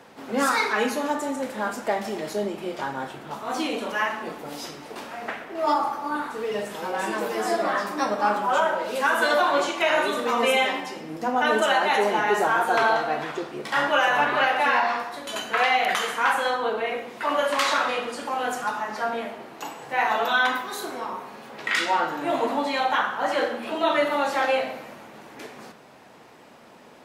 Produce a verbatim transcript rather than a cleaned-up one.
没有，阿姨说她这次它是干净的，所以你可以把它拿去泡。好，去走吧，没有关系。我这边的茶啦，那我这是那我倒进去。茶匙放回去盖到桌子旁边。你看外面茶桌，你不知道它到底干不干净，就别翻过来，翻过来盖。对，茶匙微微放在桌上面，不是放在茶盘上面。盖好了吗？为什么？忘了。因为我们空间要大，而且空道杯放到下面。